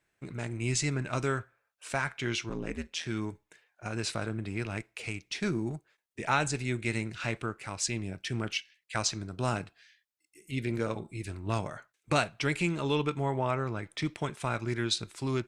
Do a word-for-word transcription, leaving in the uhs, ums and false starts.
magnesium and other factors related to uh, this vitamin D, like K two, the odds of you getting hypercalcemia, too much calcium in the blood, even go even lower. But drinking a little bit more water, like two point five liters of fluid